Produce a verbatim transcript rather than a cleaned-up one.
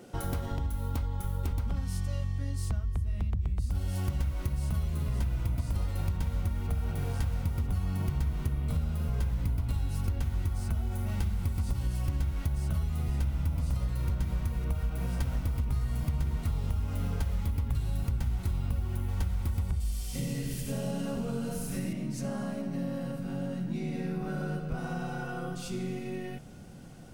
I never knew about you.